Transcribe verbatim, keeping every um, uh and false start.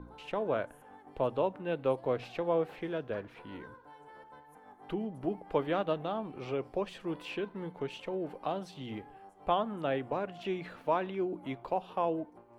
Kościoły podobne do kościoła w Filadelfii. Tu Bóg powiada nam, że pośród siedmiu kościołów Azji Pan najbardziej chwalił i kochał